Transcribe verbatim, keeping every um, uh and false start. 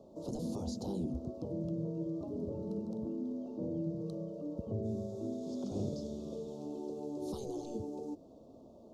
for the first time. It's great.